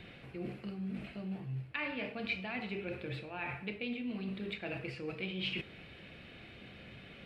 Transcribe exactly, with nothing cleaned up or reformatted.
Eu amo, amo, amo. Aí, a quantidade de protetor solar depende muito de cada pessoa. Tem gente que